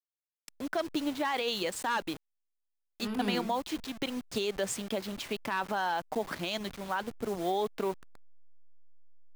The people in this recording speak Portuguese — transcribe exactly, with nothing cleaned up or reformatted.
um campinho de areia, sabe? E uhum. também um monte de brinquedo, assim, que a gente ficava correndo de um lado pro outro.